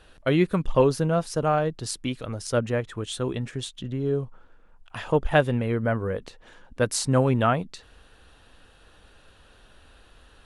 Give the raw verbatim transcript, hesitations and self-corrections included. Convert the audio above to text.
"Are you composed enough," said I, "to speak on the subject which so interested you? I hope heaven may remember it. That snowy night?"